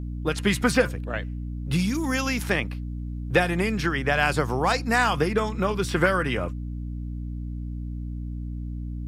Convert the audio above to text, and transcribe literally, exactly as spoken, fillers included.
Let's be specific. Right. Do you really think that an injury that as of right now they don't know the severity of